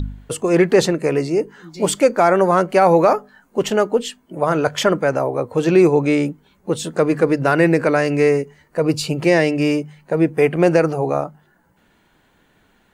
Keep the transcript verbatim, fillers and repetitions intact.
उसको इरिटेशन कह लीजिए, उसके कारण वहाँ क्या होगा, कुछ ना कुछ वहाँ लक्षण पैदा होगा, खुजली होगी, कुछ कभी कभी दाने निकल आएंगे, कभी छींकें आएंगी, कभी पेट में दर्द होगा।